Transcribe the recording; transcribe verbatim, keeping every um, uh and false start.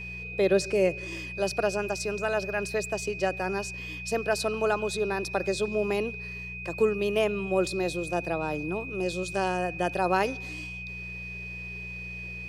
però és que les presentacions de les grans festes sitgetanes sempre són molt emocionants perquè és un moment que culminem molts mesos de treball, no? Mesos de, de treball